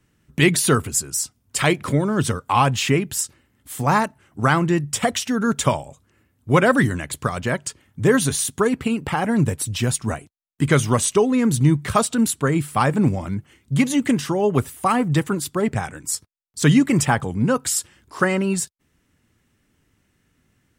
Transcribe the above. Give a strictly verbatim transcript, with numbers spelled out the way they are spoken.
Big surfaces, tight corners, or odd shapes, flat, rounded, textured, or tall. Whatever your next project, there's a spray paint pattern that's just right. Because Rust-Oleum's new Custom Spray five in one gives you control with five different spray patterns. So you can tackle nooks, crannies,